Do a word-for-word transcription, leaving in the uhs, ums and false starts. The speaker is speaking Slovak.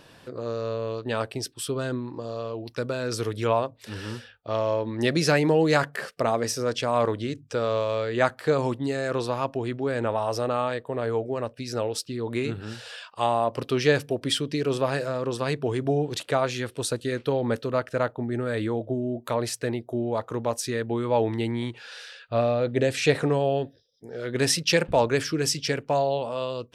nějakým způsobem u tebe zrodila. Mm-hmm. Mě by zajímalo, jak právě se začala rodit, jak hodně rozvaha pohybu je navázaná jako na jogu a na tvý znalosti jogy. Mm-hmm. A protože v popisu té rozvahy, rozvahy pohybu říkáš, že v podstatě je to metoda, která kombinuje jogu, kalisteniku, akrobacie, bojová umění, kde všechno, kde si čerpal, kde všude si čerpal